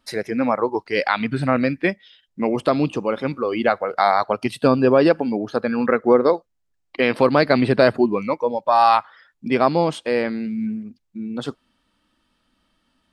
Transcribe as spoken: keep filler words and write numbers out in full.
selección de Marruecos, que a mí personalmente me gusta mucho, por ejemplo, ir a, cual- a cualquier sitio donde vaya, pues me gusta tener un recuerdo en forma de camiseta de fútbol, ¿no? Como para, digamos, em, no sé